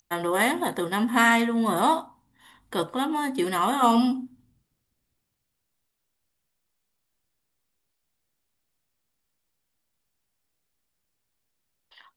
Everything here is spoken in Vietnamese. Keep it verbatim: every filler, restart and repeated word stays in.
Anh đoán là từ năm hai luôn rồi á. Cực lắm á, chịu nổi không?